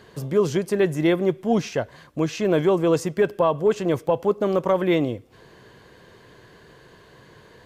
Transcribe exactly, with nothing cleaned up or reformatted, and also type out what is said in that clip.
Сбил жителя деревни Пуща. Мужчина вел велосипед по обочине в попутном направлении.